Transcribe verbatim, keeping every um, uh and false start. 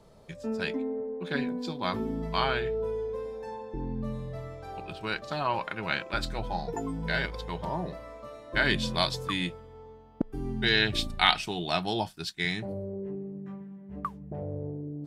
It's the tank. Okay, until then, bye. Hope this works out. Anyway, let's go home. Okay, let's go home. Okay, so that's the first actual level of this game.